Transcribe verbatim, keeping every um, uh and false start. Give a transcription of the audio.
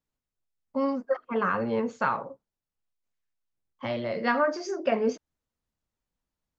工资还拿的有点少，太累，然后就是感觉是